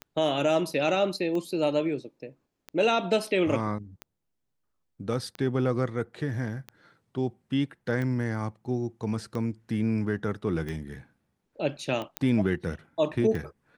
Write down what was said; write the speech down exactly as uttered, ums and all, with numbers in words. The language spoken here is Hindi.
हाँ आराम से आराम से, उससे ज्यादा भी हो सकते हैं। मतलब आप दस टेबल रखो। हाँ, दस टेबल अगर रखे हैं तो पीक टाइम में आपको कम से कम तीन वेटर तो लगेंगे। अच्छा। तीन वेटर। और ठीक है। कुक?